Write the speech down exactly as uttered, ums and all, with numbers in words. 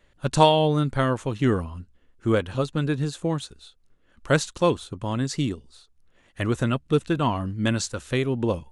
A tall and powerful Huron, who had husbanded his forces, pressed close upon his heels, and with an uplifted arm menaced a fatal blow.